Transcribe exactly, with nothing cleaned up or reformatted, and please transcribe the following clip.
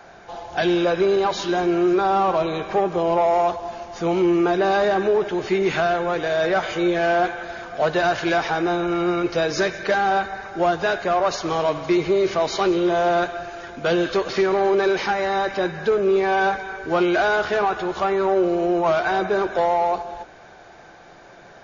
الذي يصلى النار الكبرى ثم لا يموت فيها ولا يحيا قد أفلح من تزكى وذكر اسم ربه فصلى بل تؤثرون الحياة الدنيا والآخرة خير وأبقى